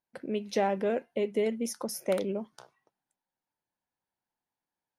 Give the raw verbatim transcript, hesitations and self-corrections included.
Mick Jagger ed Elvis Costello.